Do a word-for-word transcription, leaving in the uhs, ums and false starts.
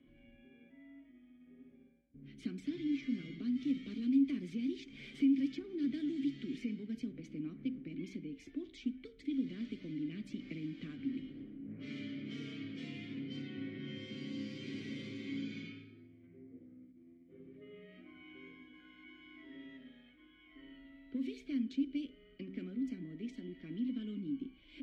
Samsarii înșunau, bancheri, parlamentari, ziariști se întreceau în a da lovituri, se îmbogățeau peste noapte cu permise de export și tot felul de alte combinații rentabile. Povestea începe în cămăruța modestă a lui Camille Valonidi.